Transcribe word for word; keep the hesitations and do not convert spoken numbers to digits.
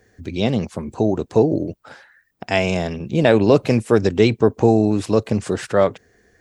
beginning from pool to pool and, you know, looking for the deeper pools, looking for structure.